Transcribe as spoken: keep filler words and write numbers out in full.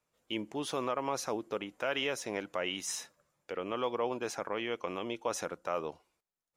Impuso normas autoritarias en el país, pero no logró un desarrollo económico acertado.